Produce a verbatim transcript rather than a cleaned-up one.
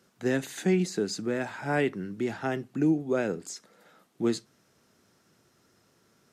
Their faces were hidden behind blue veils with